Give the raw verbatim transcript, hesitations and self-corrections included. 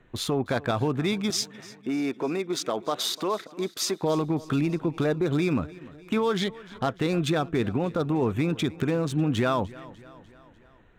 Eu sou o Cacá Rodrigues e comigo está o pastor e psicólogo clínico Kleber Lima, que hoje atende à pergunta do ouvinte transmundial.